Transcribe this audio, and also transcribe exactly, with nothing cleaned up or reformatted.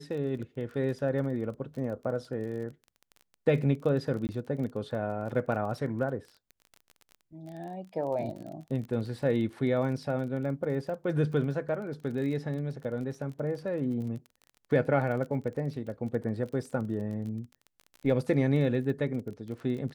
el jefe de esa área me dio la oportunidad para ser técnico de servicio técnico, o sea, reparaba celulares. Ay, qué bueno. Entonces ahí fui avanzando en la empresa, pues después me sacaron, después de diez años me sacaron de esta empresa y me fui a trabajar a la competencia y la competencia pues también, digamos, tenía niveles de técnico, entonces yo fui,